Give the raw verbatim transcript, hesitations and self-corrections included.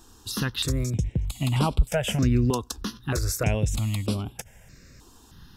sectioning, and how professional you look as a stylist when you're doing it.